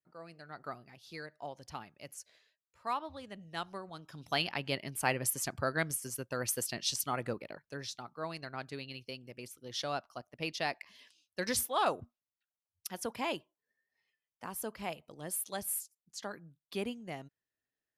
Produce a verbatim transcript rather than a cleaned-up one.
growing, they're not growing. I hear it all the time. It's probably the number one complaint I get inside of assistant programs is that their assistant's just not a go-getter. They're just not growing. They're not doing anything. They basically show up, collect the paycheck. They're just slow. That's okay. That's okay. But let's let's start getting them